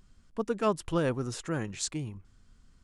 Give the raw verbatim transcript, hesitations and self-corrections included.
But the gods play with a strange scheme.